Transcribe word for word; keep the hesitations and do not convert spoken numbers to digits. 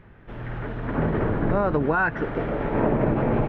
Oh, the wax.